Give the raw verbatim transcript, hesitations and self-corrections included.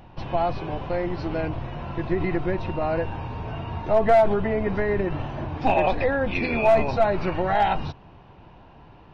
possible things and then continue to bitch about it. Oh God, we're being invaded. Fuck it's Aaron T. Whitesides of Wrath.